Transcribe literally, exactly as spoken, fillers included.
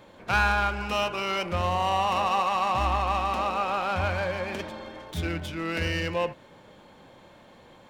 Another night to dream of